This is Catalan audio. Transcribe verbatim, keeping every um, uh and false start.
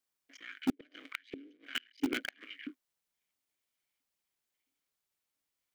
En quatre ocasions durant la seva carrera.